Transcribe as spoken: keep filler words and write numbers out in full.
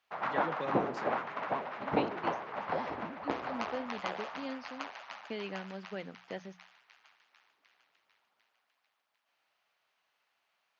Ya lo podemos hacer. Ok, listo. Entonces, mira, yo pienso que digamos, bueno, te haces